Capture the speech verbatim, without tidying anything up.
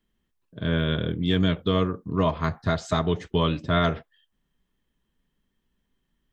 یه مقدار راحت تر، سبک بالتر